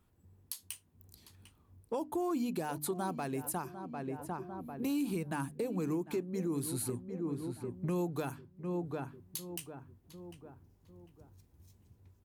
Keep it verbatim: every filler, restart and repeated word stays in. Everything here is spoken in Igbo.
Oke oyi ga-atụ n'abalị taa n'ihi na e nwere oke mmiri ozuzo n'oge a.